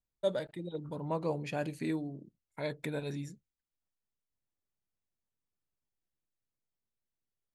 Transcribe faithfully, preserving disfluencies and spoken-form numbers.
مسابقة كده للبرمجة ومش عارف ايه وحاجات كده لذيذة.